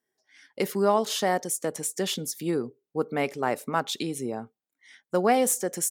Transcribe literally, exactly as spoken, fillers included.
If we all shared a statistician's view, would make life much easier. The way a statistician